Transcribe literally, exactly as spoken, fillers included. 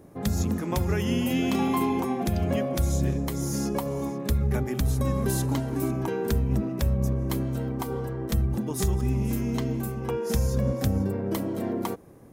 Assim como a rainha com seus cabelos negros compridos, com bom sorriso